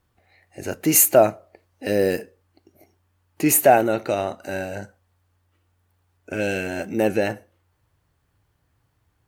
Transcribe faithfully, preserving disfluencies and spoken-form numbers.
ez a tiszta, ö, tisztának a ö, ö, neve,